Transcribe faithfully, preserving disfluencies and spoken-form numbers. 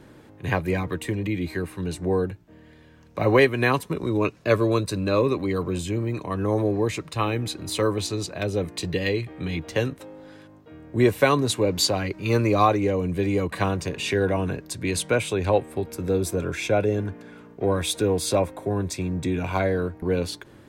and have the opportunity to hear from His Word. By way of announcement, we want everyone to know that we are resuming our normal worship times and services as of today, May tenth. We have found this website and the audio and video content shared on it to be especially helpful to those that are shut in or are still self-quarantined due to higher risk.